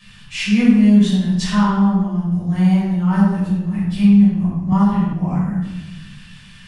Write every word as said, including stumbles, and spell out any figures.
She lives in a town on the land, and I live in my kingdom of mud and water.